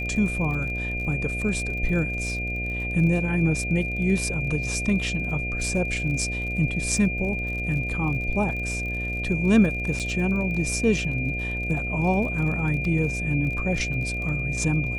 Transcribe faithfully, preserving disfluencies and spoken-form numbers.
too far by the first appearance, and that I must make use of the distinction of perceptions into simple and complex to limit this general decision that all our ideas and impressions are resembling.